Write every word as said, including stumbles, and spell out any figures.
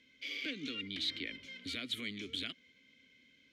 będą niskie. Zadzwoń lub za...